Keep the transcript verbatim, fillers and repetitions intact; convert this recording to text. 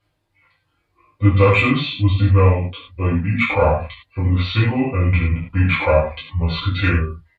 The Duchess was developed by Beechcroft from the single-engined Beechcroft Musketeer.